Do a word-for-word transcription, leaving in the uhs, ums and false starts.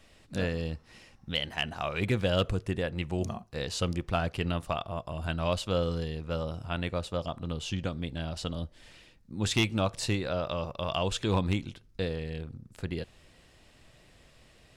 Ja. Øh, men han har jo ikke været på det der niveau, øh, som vi plejer at kende ham fra, og, og han har også været, øh, været, har han ikke også været ramt af noget sygdom, mener jeg, og sådan noget. Måske ikke nok til at, at, at afskrive ham helt, øh, fordi at